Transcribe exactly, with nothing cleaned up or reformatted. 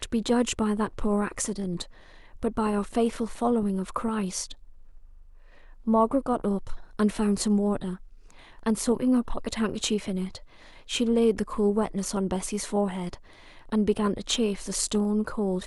to be judged by that poor accident, but by our faithful following of Christ. Margaret got up and found some water, and soaking her pocket handkerchief in it, she laid the cool wetness on Bessie's forehead and began to chafe the stone-cold